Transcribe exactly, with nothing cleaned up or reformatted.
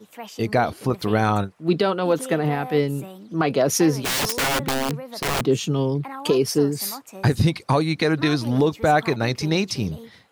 it got flipped around. We don't know what's going to happen. My guess is yes, there'll be some additional cases. I think all you got to do is look back at nineteen eighteen.